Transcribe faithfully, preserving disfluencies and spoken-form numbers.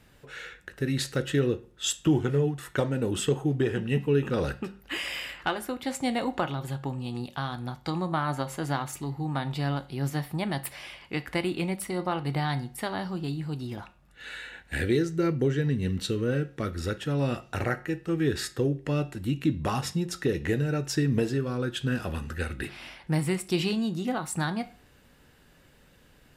který stačil stuhnout v kamennou sochu během několika let. Ale současně neupadla v zapomnění a na tom má zase zásluhu manžel Josef Němec, který inicioval vydání celého jejího díla. Hvězda Boženy Němcové pak začala raketově stoupat díky básnické generaci meziválečné avantgardy. Mezi stěžejní díla s námi